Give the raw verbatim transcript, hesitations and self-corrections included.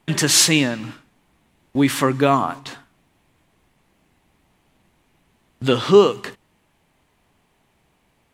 into sin, we forgot the hook